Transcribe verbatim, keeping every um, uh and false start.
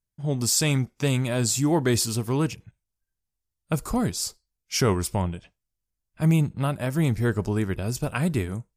hold the same thing as your basis of religion. Of course, Sho responded. I mean, not every empirical believer does, but I do.